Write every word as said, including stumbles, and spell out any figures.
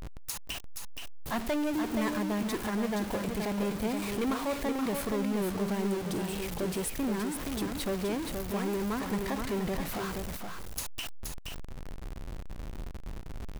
Ateng'eri na athaki a mĩthako ĩtiganĩte nĩ mahotanire bũrũri ũyũ ngũga nyingĩ Conjestina, Kipchoge, Wanyama na Catherine Ndereba.